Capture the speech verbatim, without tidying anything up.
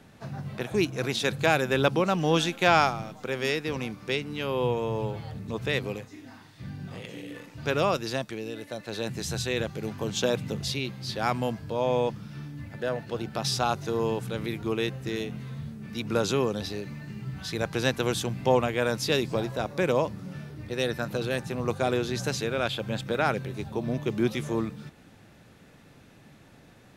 Per cui ricercare della buona musica prevede un impegno notevole. Eh, però ad esempio vedere tanta gente stasera per un concerto, sì, siamo un po', abbiamo un po' di passato, fra virgolette, di blasone, se, si rappresenta forse un po' una garanzia di qualità, però vedere tanta gente in un locale così stasera lascia ben sperare, perché comunque Beautiful